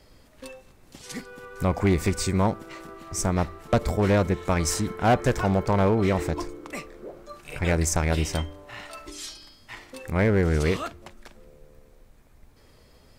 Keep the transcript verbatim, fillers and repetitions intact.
Donc oui, effectivement, ça m'a pas trop l'air d'être par ici. Ah, peut-être en montant là-haut, oui, en fait. Regardez ça, regardez ça. Oui, oui, oui, oui.